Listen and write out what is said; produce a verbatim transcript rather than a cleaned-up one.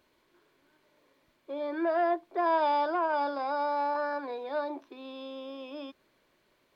Ina ta la la ni yanchi